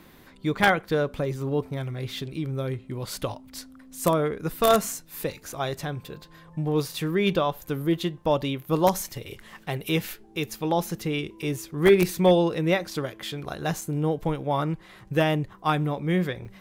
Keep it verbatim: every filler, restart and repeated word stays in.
Your character plays the walking animation even though you are stopped. So the first fix I attempted was to read off the rigid body velocity, and if its velocity is really small in the x direction, like less than zero point one, then I'm not moving.